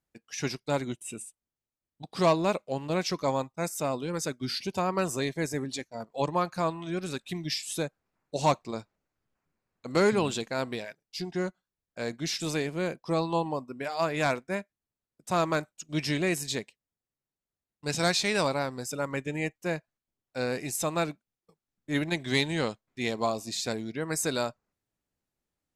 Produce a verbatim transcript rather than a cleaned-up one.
çocuklar güçsüz. Bu kurallar onlara çok avantaj sağlıyor. Mesela güçlü tamamen zayıfı ezebilecek abi. Orman kanunu diyoruz ya, kim güçlüyse o haklı. Böyle Hı. olacak abi yani. Çünkü e, güçlü zayıfı kuralın olmadığı bir a- yerde tamamen gücüyle ezecek. Mesela şey de var abi. Mesela medeniyette e, insanlar birbirine güveniyor diye bazı işler yürüyor. Mesela